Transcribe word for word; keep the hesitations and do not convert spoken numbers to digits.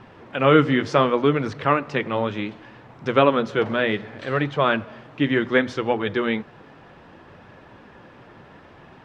an overview of some of Illumina's current technology developments we've made and really try and give you a glimpse of what we're doing.